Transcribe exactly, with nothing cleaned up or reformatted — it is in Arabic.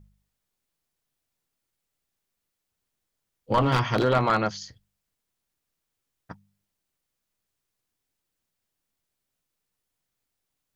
وانا هحللها مع نفسي.